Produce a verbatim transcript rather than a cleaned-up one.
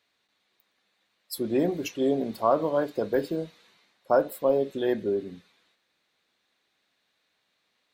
Zudem bestehen im Talbereich der Bäche kalkfreie Kleeböden.